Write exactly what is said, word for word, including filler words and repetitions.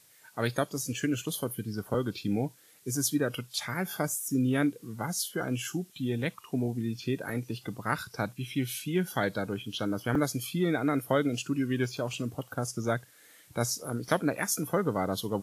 Aber ich glaube, das ist ein schönes Schlusswort für diese Folge, Timo. Es ist wieder total faszinierend, was für einen Schub die Elektromobilität eigentlich gebracht hat, wie viel Vielfalt dadurch entstanden ist. Wir haben das in vielen anderen Folgen in Studiovideos hier auch schon im Podcast gesagt, dass, ähm, ich glaube in der ersten Folge war das sogar,